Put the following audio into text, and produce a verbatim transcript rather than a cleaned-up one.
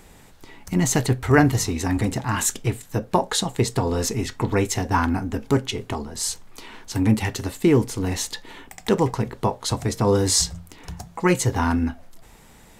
In a set of parentheses, I'm going to ask if the box office dollars is greater than the budget dollars. So I'm going to head to the fields list, double click box office dollars, greater than